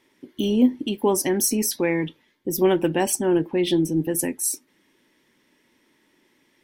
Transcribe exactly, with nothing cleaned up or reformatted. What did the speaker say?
E equals mc squared is one of the best known equations in physics.